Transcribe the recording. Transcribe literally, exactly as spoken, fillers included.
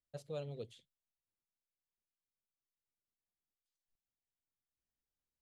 इसके बारे में कुछ।